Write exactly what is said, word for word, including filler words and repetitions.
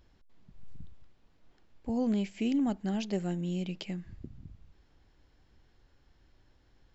полный фильм однажды в америке